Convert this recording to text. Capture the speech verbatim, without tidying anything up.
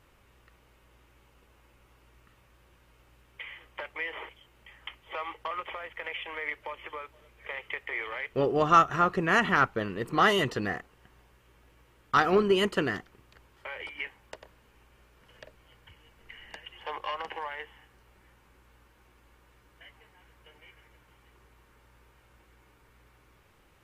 That means some unauthorized connection may be possible connected to you, right? Well, well how, how can that happen? It's my internet. I own the internet. Uh, yeah. Some unauthorized.